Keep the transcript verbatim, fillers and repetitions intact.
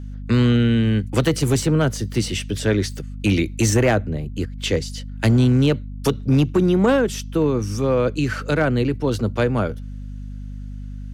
м- вот эти восемнадцать тысяч специалистов, или изрядная их часть, они не, вот не понимают, что в их рано или поздно поймают?